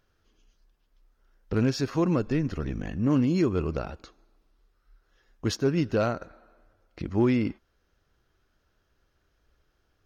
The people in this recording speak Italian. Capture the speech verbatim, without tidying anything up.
prendesse forma dentro di me, non io ve l'ho dato. Questa vita che voi